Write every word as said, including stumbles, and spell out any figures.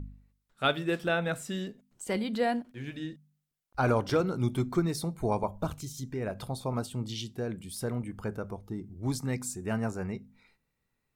Ravi d'être là, merci. Salut John. Salut Julie. Alors John, nous te connaissons pour avoir participé à la transformation digitale du salon du prêt-à-porter Who's Next ces dernières années.